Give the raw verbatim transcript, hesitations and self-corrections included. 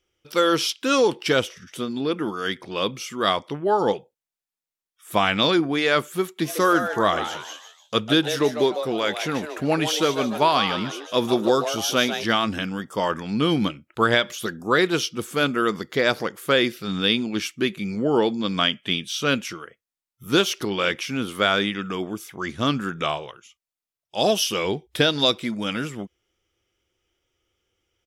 There are still Chesterton literary clubs throughout the world. Finally, we have fifty-third prizes, a digital book collection of twenty-seven volumes of the works of Saint John Henry Cardinal Newman, perhaps the greatest defender of the Catholic faith in the English-speaking world in the nineteenth century. This collection is valued at over three hundred dollars. Also, ten lucky winners will